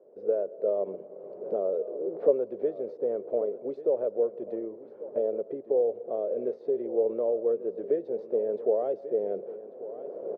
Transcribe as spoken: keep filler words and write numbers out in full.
that um, uh, from the division standpoint, we still have work to do, and the people uh, in this city will know where the division stands, where I stand.